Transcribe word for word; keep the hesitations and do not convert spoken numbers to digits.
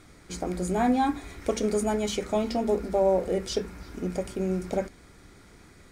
tam doznania, po czym doznania się kończą, bo, bo przy takim